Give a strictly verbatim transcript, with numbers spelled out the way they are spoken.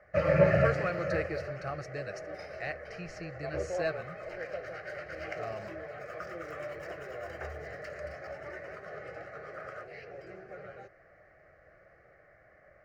The first one I'm going to take is from Thomas Dennis at T C Dennis seven. Um,